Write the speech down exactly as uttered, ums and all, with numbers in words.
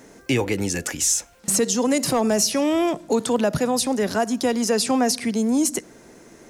et organisatrice. Cette journée de formation autour de la prévention des radicalisations masculinistes